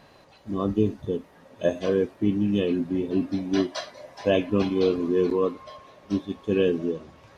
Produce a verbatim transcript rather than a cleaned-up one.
Not just that, I have a feeling I'll be helping you track down your wayward preceptor as well.